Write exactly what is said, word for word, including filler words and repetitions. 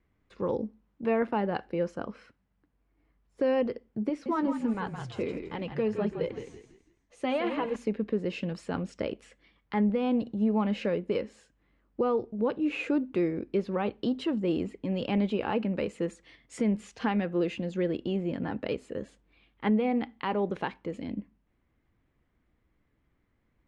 rule. Verify that for yourself. Third, this, this one, one is some maths too, and it goes like this. Say I have a superposition of some states, and then you want to show this. Well, what you should do is write each of these in the energy eigenbasis, since time evolution is really easy on that basis, and then add all the factors in.